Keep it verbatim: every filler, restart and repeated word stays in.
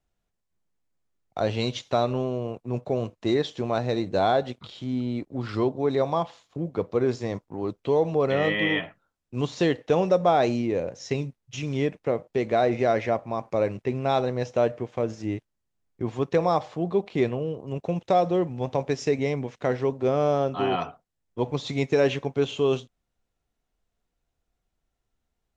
A gente tá num, num contexto e uma realidade que o jogo ele é uma fuga. Por exemplo, eu tô morando É, no sertão da Bahia, sem dinheiro pra pegar e viajar pra uma praia, não tem nada na minha cidade pra eu fazer. Eu vou ter uma fuga o quê? Num, num computador, vou montar um P C game, vou ficar jogando, ah, vou conseguir interagir com pessoas